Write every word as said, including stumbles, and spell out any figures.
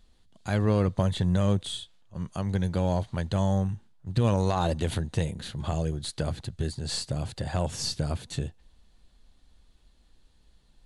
I wrote a bunch of notes. I'm, I'm going to go off my dome. I'm doing a lot of different things, from Hollywood stuff to business stuff to health stuff to